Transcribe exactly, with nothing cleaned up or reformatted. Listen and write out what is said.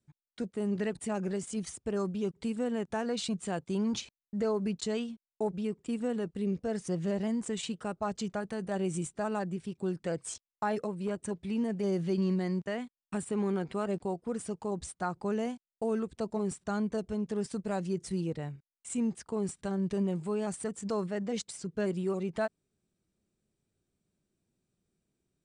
Tu te îndrepți agresiv spre obiectivele tale și îți atingi, de obicei, obiectivele prin perseverență și capacitatea de a rezista la dificultăți. Ai o viață plină de evenimente, asemănătoare cu o cursă cu obstacole, o luptă constantă pentru supraviețuire. Simți constant nevoia să-ți dovedești superioritatea